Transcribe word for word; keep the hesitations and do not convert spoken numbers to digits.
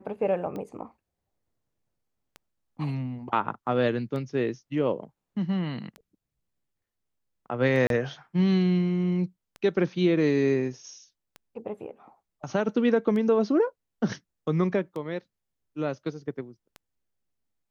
prefiero lo mismo. Mm, va, a ver, entonces yo. A ver, mm, ¿qué prefieres? ¿Qué prefiero? ¿Pasar tu vida comiendo basura? ¿O nunca comer las cosas que te gustan?